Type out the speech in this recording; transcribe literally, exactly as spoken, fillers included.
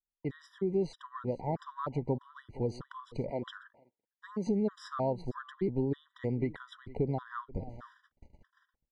It is that ontological belief was to enter. Things in themselves were to be believed in because we could not help it.